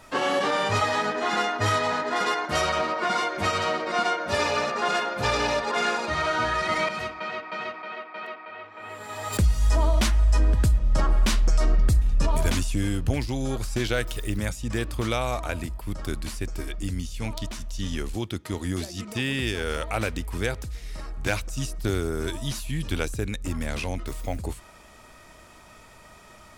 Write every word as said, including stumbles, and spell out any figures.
Bonjour, c'est Jacques et merci d'être là à l'écoute de cette émission qui titille votre curiosité à la découverte d'artistes issus de la scène émergente francophone.